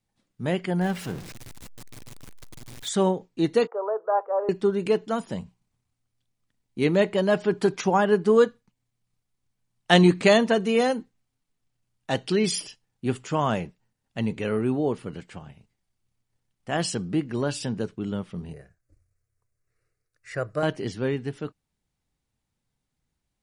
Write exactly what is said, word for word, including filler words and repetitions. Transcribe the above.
Make an effort. So you take a laid-back attitude, you get nothing. You make an effort to try to do it, and you can't at the end, at least you've tried, and you get a reward for the trying. That's a big lesson that we learn from here. Shabbat is very difficult.